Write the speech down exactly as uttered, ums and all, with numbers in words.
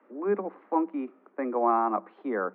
little funky thing going on up here.